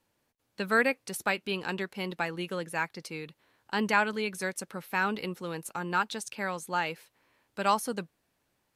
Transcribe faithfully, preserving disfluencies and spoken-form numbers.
The verdict, despite being underpinned by legal exactitude, undoubtedly exerts a profound influence on not just Carol's life, but also the